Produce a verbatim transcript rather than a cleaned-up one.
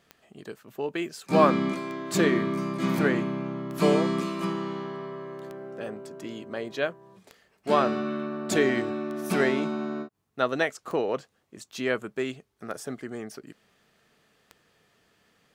You do it for four beats. One, two, three, four. Then to D major. One, two, three. Now the next chord is G over B, and that simply means that you